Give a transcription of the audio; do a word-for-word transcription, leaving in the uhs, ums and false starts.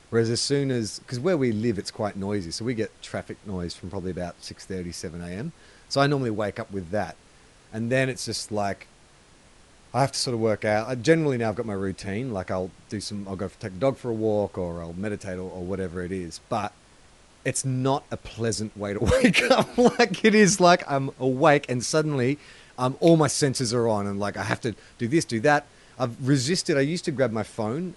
Whereas as soon as, because where we live, it's quite noisy. So we get traffic noise from probably about six thirty, seven a.m. So I normally wake up with that. And then it's just like, I have to sort of work out. I generally now I've got my routine. Like I'll do some, I'll go for, take the dog for a walk, or I'll meditate, or, or whatever it is. But it's not a pleasant way to wake up. Like it is like I'm awake and suddenly um, all my senses are on, and like I have to do this, do that. I've resisted. I used to grab my phone